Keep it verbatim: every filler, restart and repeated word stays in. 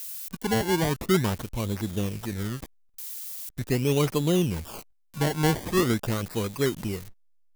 But don't rely too much upon his advantage, you know. If anyone wants to learn this, that most surely counts for a great deal.